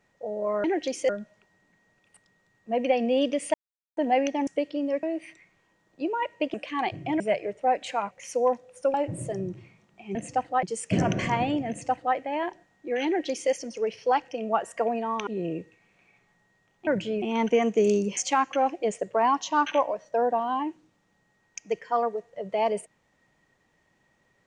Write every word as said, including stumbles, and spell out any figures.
or energy system. Maybe they need to say something, maybe they're not speaking their truth. You might be kind of energy at your throat chakra, sore throats and, and stuff like just kind of pain and stuff like that. Your energy system's reflecting what's going on in you. Energy. And then the chakra is the brow chakra or third eye. The color with, of that is